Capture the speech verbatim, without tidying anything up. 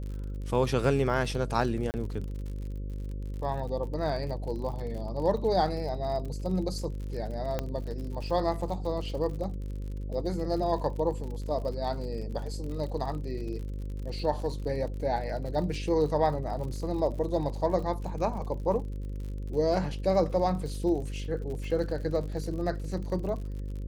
فهو شغلني معاه عشان اتعلم يعني وكده. فاهمة، ده ربنا يعينك والله. انا برضو يعني انا مستني بس يعني انا المج... المشروع اللي انا فتحته انا الشباب ده، انا باذن الله ناوي اكبره في المستقبل، يعني بحيث ان انا يكون عندي مشروع خاص بيا بتاعي انا جنب الشغل. طبعا انا أنا مستني لما- برضو لما اتخرج هفتح ده هكبره، وهشتغل طبعا في السوق وفي, ش... وفي شركة كده، بحيث ان انا اكتسب خبرة